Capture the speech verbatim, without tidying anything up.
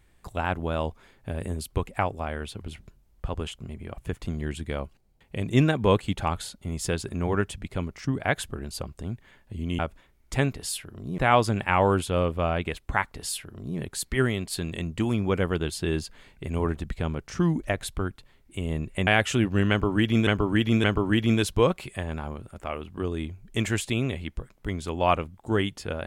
Gladwell uh, in his book Outliers that was published maybe about fifteen years ago. And in that book, he talks and he says that in order to become a true expert in something, you need to have ten thousand hours of, uh, I guess, practice or you know, experience in, in doing whatever this is in order to become a true expert in. And I actually remember reading, remember reading, remember reading this book, and I, was, I thought it was really interesting. He brings a lot of great uh,